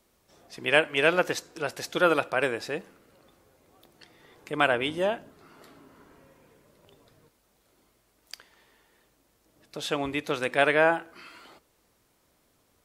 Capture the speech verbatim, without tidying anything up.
Sí, mirad, mirad la tex las texturas de las paredes, ¿eh? Qué maravilla. Estos segunditos de carga